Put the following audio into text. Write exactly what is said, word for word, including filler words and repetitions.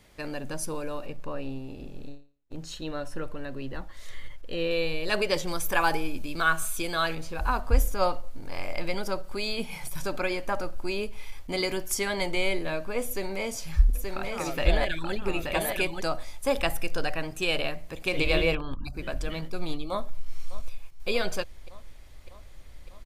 andare da solo e poi in cima solo con la guida. E la guida ci mostrava dei, dei massi enormi, diceva ah questo è venuto qui, è stato proiettato qui nell'eruzione del, questo invece, questo invece. E noi eravamo lì con il caschetto, sai il caschetto da cantiere, perché sì, devi avere un equipaggiamento minimo, e io non c'è